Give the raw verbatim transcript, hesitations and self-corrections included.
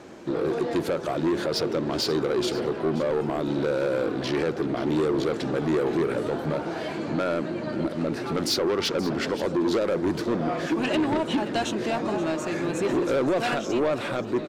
اتفاق عليه خاصة مع السيد رئيس الحكومة ومع الجهات المعنية وزارة المالية وغيرها. دونك ما ما ما نتصورش انه باش نقعدوا وزارة بدون. ولانه واضحة التاش نتاعكم سيد الوزير. واضحة واضحة